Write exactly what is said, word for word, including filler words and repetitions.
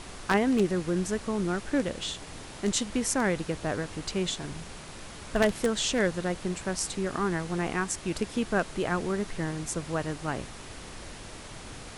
I am neither whimsical nor prudish, and should be sorry to get that reputation. But I feel sure that I can trust to your honor when I ask you to keep up the outward appearance of wedded life.